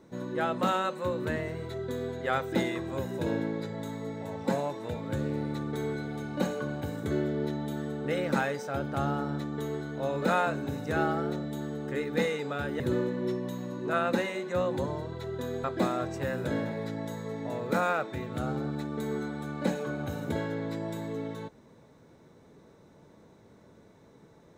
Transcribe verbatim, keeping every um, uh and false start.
Ya ma vove, ya fi vofo, oh vove. Ne hai sata, oga uja, kreve ma yu, na ve yomo, apa chele, oga pila.